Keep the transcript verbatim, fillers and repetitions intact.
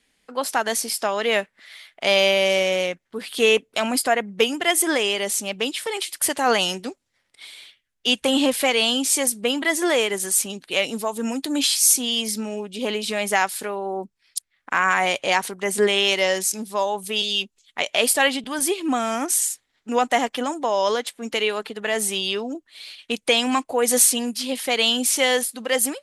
gostar dessa história, é, porque é uma história bem brasileira, assim, é bem diferente do que você tá lendo. E tem referências bem brasileiras, assim, porque é- envolve muito misticismo de religiões afro, a- é, é, afro-brasileiras, envolve. É é a história de duas irmãs numa terra quilombola, tipo, interior aqui do Brasil, e tem uma coisa, assim, de referências do Brasil